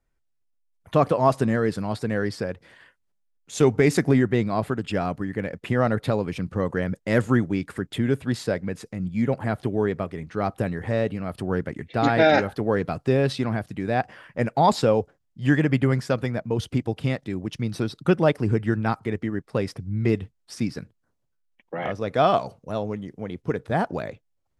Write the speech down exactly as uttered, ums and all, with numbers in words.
talked to Austin Aries, and Austin Aries said, so basically you're being offered a job where you're going to appear on our television program every week for two to three segments, and you don't have to worry about getting dropped on your head. You don't have to worry about your diet. You don't have to worry about this. You don't have to do that. And also, you're going to be doing something that most people can't do, which means there's a good likelihood you're not going to be replaced mid-season. Right. I was like, oh, well, when you when you put it that way,